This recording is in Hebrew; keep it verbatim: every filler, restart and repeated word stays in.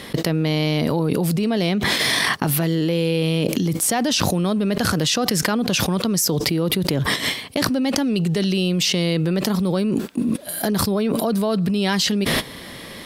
אתם עובדים עליהם, אבל לצד השכונות באמת החדשות, הזכרנו את השכונות המסורתיות יותר. איך באמת המגדלים, שבאמת אנחנו רואים, אנחנו רואים עוד ועוד בנייה של מגדלים,